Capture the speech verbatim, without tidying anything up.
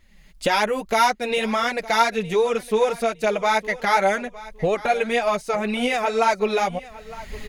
चारूकात निर्माण काज जोर शोर सँ चलबाक कारण होटल में असहनीय हल्ला गुल्ला भ